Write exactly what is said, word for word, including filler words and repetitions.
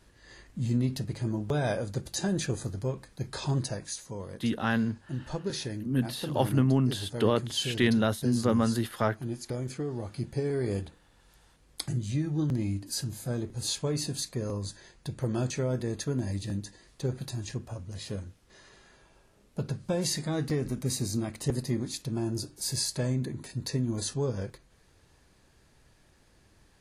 You need to become aware of the potential for the book, the context for it. Die einen mit offenem Mund dort stehen lassen, weil man sich fragt, and it's going through a rocky period. And you will need some fairly persuasive skills to promote your idea to an agent, to a potential publisher. But the basic idea that this is an activity which demands sustained and continuous work